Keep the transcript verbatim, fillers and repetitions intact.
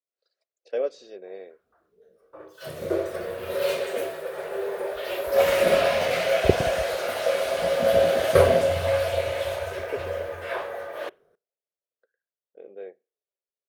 잘 맞히시네. 네.